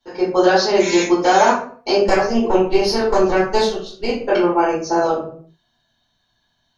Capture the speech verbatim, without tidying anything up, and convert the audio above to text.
que podrà ser executada en cas d'incomplir-se el contracte subscrit per l'urbanitzador.